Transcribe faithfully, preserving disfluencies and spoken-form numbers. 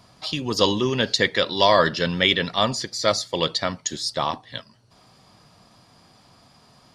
He was a lunatic at large and made an unsuccessful attempt to stop him.